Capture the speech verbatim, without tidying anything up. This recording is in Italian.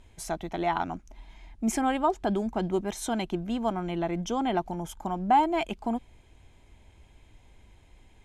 Stato italiano. Mi sono rivolta dunque a due persone che vivono nella regione, la conoscono bene e conoscono